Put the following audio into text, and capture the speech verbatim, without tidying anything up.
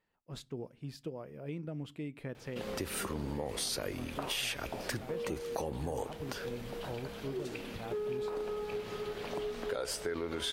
og stor historie, og en, der måske kan tage det frumosa i chat, det kommer. Castello